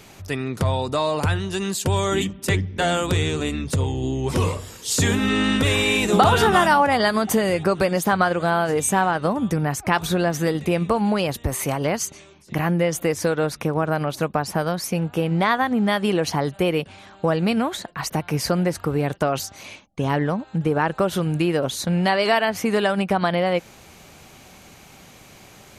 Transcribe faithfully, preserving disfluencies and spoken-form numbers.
Then called all hands and swore he'd take their whale in tow. Soon may the Vamos a hablar ahora en la noche de COPE, en esta madrugada de sábado, de unas cápsulas del tiempo muy especiales. Grandes tesoros que guarda nuestro pasado sin que nada ni nadie los altere, o al menos hasta que son descubiertos. Te hablo de barcos hundidos. Navegar ha sido la única manera de